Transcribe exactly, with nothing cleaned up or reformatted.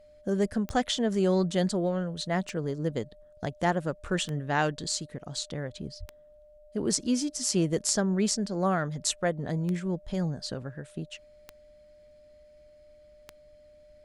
Though the complexion of the old gentlewoman was naturally livid, like that of a person vowed to secret austerities, it was easy to see that some recent alarm had spread an unusual paleness over her features.